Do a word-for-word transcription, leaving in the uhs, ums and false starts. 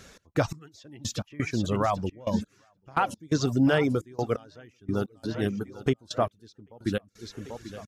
governments and institutions around the world. Perhaps because of the name of the organisation, that you know, people start to discombobulate. discombobulate.